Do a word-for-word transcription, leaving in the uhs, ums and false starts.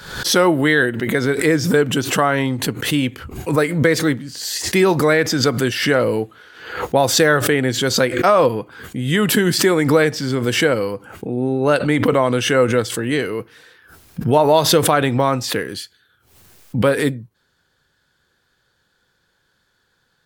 So weird, because it is them just trying to peep, like basically steal glances of the show, while Seraphine is just like, oh, you two stealing glances of the show. Let me put on a show just for you, while also fighting monsters. But it